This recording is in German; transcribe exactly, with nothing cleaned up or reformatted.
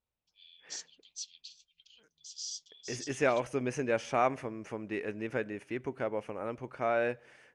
Es ist ja auch so ein bisschen der Charme vom, vom D in dem Fall D F B-Pokal, aber auch von anderen Pokal.